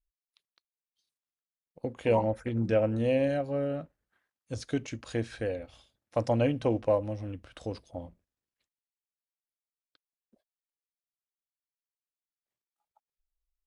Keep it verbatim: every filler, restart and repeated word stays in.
Ok, on en fait une dernière. Euh, Est-ce que tu préfères... Enfin, t'en as une toi ou pas? Moi, j'en ai plus trop, je crois.